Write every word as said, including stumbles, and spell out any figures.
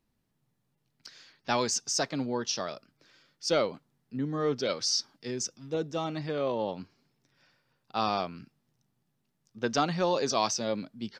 That was second ward Charlotte. So, numero dos is the Dunhill. Um, the Dunhill is awesome because